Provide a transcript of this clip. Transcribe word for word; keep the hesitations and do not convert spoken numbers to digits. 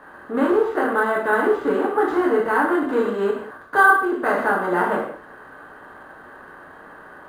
میری سرمایہ کاری سے مجھے ریٹائرمنٹ کے لیے کافی پیسہ ملا ہے۔